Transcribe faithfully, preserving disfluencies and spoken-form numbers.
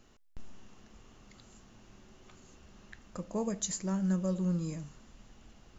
какого числа новолуние